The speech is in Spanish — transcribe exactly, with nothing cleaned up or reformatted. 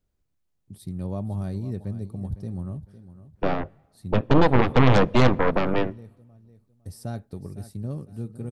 Si no vamos ahí, depende cómo estemos, ¿no? Claro. Si no, depende cómo estemos de tiempo también. Exacto, porque si no, yo creo